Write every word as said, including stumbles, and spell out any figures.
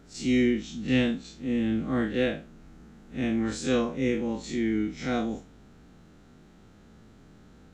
huge dent in our debt, and we're still able to travel